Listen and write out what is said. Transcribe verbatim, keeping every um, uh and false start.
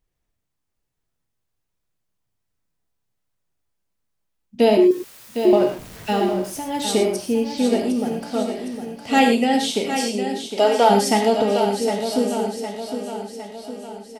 对，我嗯上个学期修了一门课，他一个学期有三个多月就四次。